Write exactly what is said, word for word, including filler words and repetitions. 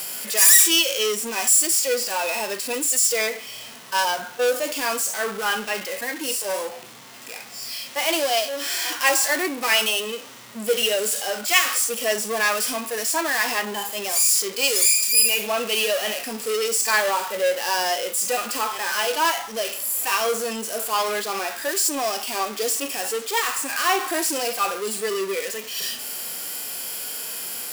Jaxie is my sister's dog. I have a twin sister. Uh, both accounts are run by different people. Yeah. But anyway, I started Vining videos of Jax because when I was home for the summer, I had nothing else to do. We made one video and it completely skyrocketed. Uh, it's Don't Talk That. I got like thousands of followers on my personal account just because of Jax, and I personally thought it was really weird. It's like,